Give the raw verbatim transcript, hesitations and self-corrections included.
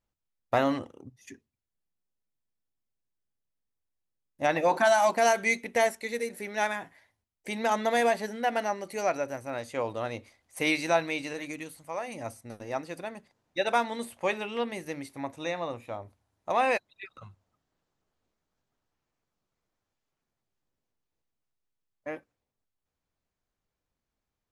Ben onu şu- yani o kadar o kadar büyük bir ters köşe değil. Filmler filmi anlamaya başladığında hemen anlatıyorlar zaten sana şey oldu. Hani seyirciler meyircileri görüyorsun falan ya aslında. Yanlış hatırlamıyorum. Ya da ben bunu spoilerlı mı izlemiştim hatırlayamadım şu an. Ama evet biliyordum. Evet.